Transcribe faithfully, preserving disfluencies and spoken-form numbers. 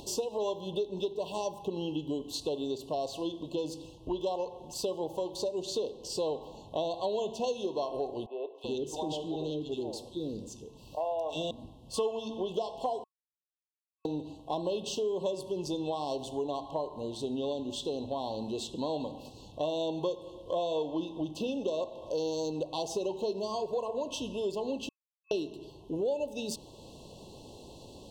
Several of you didn't get to have community group study this past week because we got a, several folks that are sick. So uh, I want to tell you about what we did. It's because we were able to experience it. Um, so we, we got partners. And I made sure husbands and wives were not partners, and you'll understand why in just a moment. Um, but uh, we, we teamed up, and I said, okay, now what I want you to do is I want you to take one of these